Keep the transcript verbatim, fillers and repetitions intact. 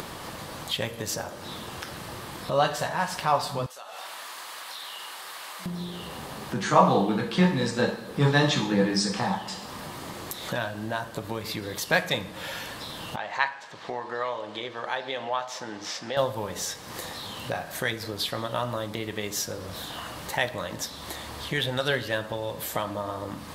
Check this out. Alexa, ask House what's up. The trouble with a kitten is that eventually it is a cat. Uh, not the voice you were expecting. I hacked the poor girl and gave her I B M Watson's male voice. That phrase was from an online database of taglines. Here's another example from um,